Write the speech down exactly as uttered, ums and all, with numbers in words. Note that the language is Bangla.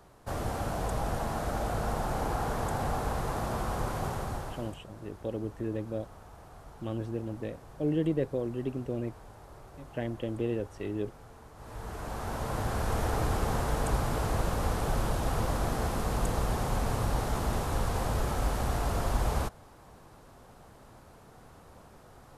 সমস্যা যে পরবর্তীতে দেখবা মানুষদের মধ্যে অলরেডি দেখো অলরেডি কিন্তু অনেক ক্রাইম টাইম বেড়ে যাচ্ছে এই যে